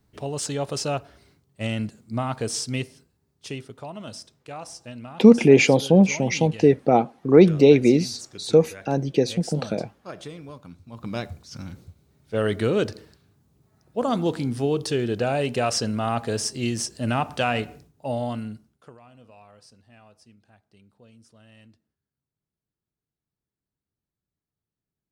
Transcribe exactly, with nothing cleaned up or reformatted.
Policy Officer, and Marcus Smith, Chief Economist. Gus and Marcus. Toutes les chansons sont chantées par Rick Davies, sauf indication contraire. Hi Gene, welcome. Welcome back. So. Very good. What I'm looking forward to today, Gus and Marcus, is an update on coronavirus and how it's impacting Queensland.